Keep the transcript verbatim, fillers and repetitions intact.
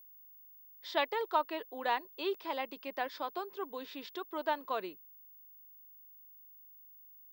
শাটলককের উড়ান এই খেলাটিকে তার স্বতন্ত্র বৈশিষ্ট্য প্রদান করে।